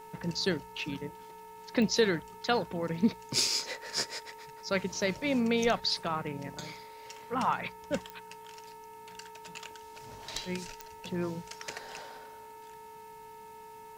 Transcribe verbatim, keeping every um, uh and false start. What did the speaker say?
considered cheating. It's considered teleporting. So I could say, beam me up, Scotty, and I fly. Three, two...